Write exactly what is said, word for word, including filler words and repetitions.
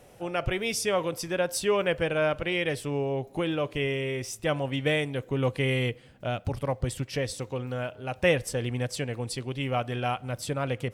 Una primissima considerazione per aprire su quello che stiamo vivendo e quello che uh, purtroppo è successo con la terza eliminazione consecutiva della nazionale che